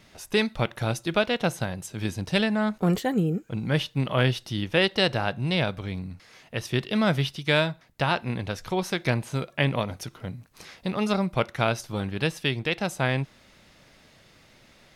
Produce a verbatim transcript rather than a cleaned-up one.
Aus dem Podcast über Data Science. Wir sind Helena und Janine und möchten euch die Welt der Daten näher bringen. Es wird immer wichtiger, Daten in das große Ganze einordnen zu können. In unserem Podcast wollen wir deswegen Data Science